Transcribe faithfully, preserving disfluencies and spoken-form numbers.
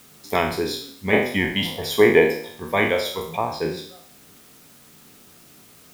circumstances might you be persuaded to provide us with passes?